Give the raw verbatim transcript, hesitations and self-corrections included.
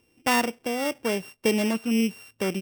parte, pues tenemos un histórico